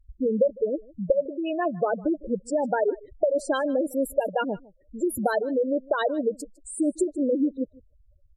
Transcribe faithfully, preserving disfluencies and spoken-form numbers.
ਕੇਂਦਰ ਤੋਂ ਬੈੱਡ ਦੇ ਇਹਨਾਂ ਵਾਧੂ ਖਰਚਿਆਂ ਬਾਰੇ ਪਰੇਸ਼ਾਨ ਮਹਿਸੂਸ ਕਰਦਾ ਹਾਂ, ਜਿਸ ਬਾਰੇ ਮੈਨੂੰ ਤਾਰੇ ਵਿੱਚ ਸੂਚਿਤ ਨਹੀਂ ਕੀਤਾ।